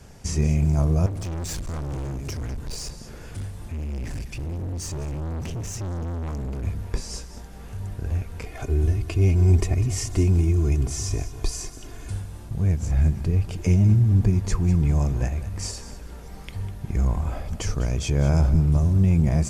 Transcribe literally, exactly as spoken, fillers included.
Sing a love juice from my drips, effusing, kissing on lips, lick, licking, tasting you in sips, with a dick in between your legs, your treasure moaning as